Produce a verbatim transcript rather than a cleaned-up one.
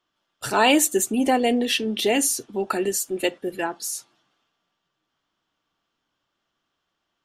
Preis des Niederländischen Jazz-Vocalistenwettbewerbs.